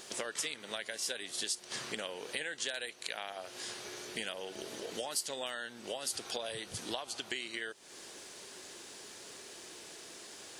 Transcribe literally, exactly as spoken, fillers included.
with our team. And like I said, he's just, you know, energetic, uh, you know, wants to learn, wants to play, loves to be here.